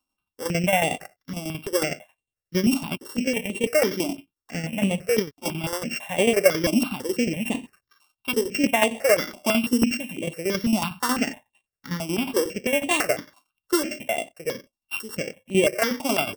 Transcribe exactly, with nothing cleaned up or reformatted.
我们的嗯这个人才具备的一些构建，嗯，那么对我们财务的人才的一些影响，这个既包括关心自己的职业生涯发展，啊、呃，如何去规划的个体的这个需求，也包括了